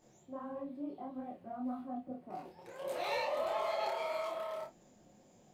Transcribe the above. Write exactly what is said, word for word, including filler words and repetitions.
Nanaji Emirate Rama Hantuka.